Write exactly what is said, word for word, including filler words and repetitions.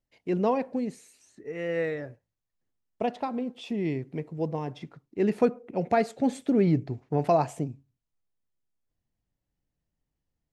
Ele não é conhecido. É, praticamente, como é que eu vou dar uma dica? Ele foi, é um país construído, vamos falar assim.